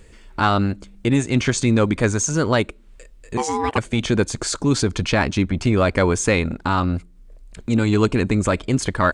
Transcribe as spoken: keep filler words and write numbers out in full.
Um, it is interesting though, because this isn't like, this isn't like a feature that's exclusive to ChatGPT, like I was saying. Um, you know, you're looking at things like Instacart.